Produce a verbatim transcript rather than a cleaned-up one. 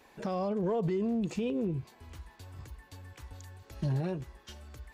ต่อโรบินคิงนะ